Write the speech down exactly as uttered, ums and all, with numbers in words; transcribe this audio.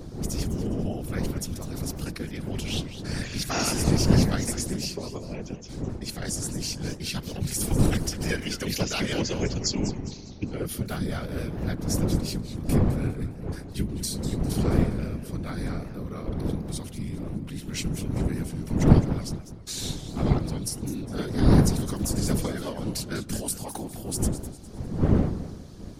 Ich, oh, vielleicht weil es doch etwas prickelt, erotisch. Ich weiß es nicht, ich weiß es nicht. Ich weiß es nicht. Ich habe auch nichts vorbereitet in der Richtung. Ich lasse die Pause heute zu. Äh, von daher äh, bleibt das natürlich im Kind, äh, Jugend, jugendfrei. Äh, von daher, oder also bis auf die üblichen Beschimpfungen, die wir hier vom, vom Strafen lassen. Aber ansonsten, äh, ja, herzlich willkommen zu dieser Folge und äh, Prost, Rocco, Prost.